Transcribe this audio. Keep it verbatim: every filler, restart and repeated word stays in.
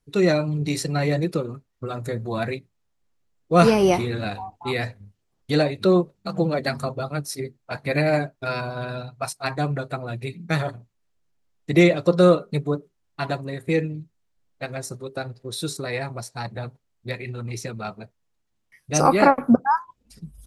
Itu yang di Senayan itu loh, bulan Februari. Wah, Iya, iya. gila. Iya, gila itu aku nggak nyangka banget sih. Akhirnya eh, pas Adam datang lagi. Jadi aku tuh nyebut Adam Levine dengan sebutan khusus lah ya, Mas Adam, biar Indonesia banget. Dan So ya, akrab banget.